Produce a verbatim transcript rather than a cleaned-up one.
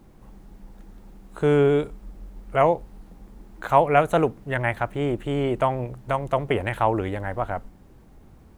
คือแล้วเขาแล้วสรุปยังไงครับพี่พี่ต้องต้องต้องเปลี่ยนให้เขาหรือยังไงป่ะครับ